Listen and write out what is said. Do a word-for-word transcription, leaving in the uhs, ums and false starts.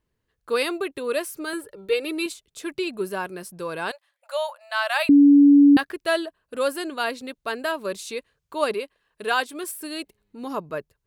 کویمبٹورس منٛز بیٚنہِ نِش چھُٹی گُزارنس دوران گوٚو نارائنن نکھہٕ تل روزن واجنہِ پنداہ ؤرشہِ کورِ راجمس سۭتۍ مُحبت۔